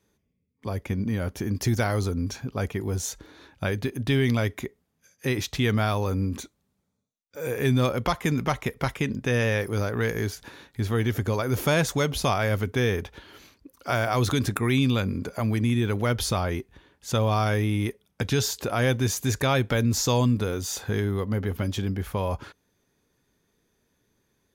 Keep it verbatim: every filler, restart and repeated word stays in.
like in, you know, in two thousand, like it was like d- doing like H T M L and uh, in the back in the back back in there, it was like it was, it was very difficult. Like the first website I ever did, uh, I was going to Greenland and we needed a website, so I I just I had this this guy Ben Saunders, who maybe I've mentioned him before.